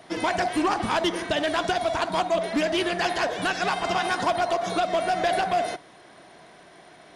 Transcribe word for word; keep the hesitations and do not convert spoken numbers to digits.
มาจากสุราษฎร์ธานีแต่ในน้ำใจประธานบอลเหนือดีในดังใจนักกระลาปัตตานีนครปฐมและบอลเล่นเบ็ดและเบิด